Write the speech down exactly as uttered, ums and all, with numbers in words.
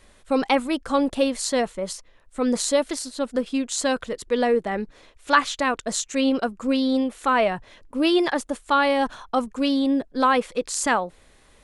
From every concave surface, from the surfaces of the huge circlets below them, flashed out a stream of green fire, green as the fire of green life itself.